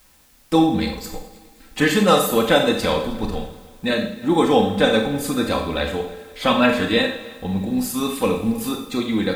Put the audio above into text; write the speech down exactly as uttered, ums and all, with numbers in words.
都没有错，只是呢所站的角度不同。那如果说我们站在公司的角度来说，上班时间我们公司付了工资，就意味着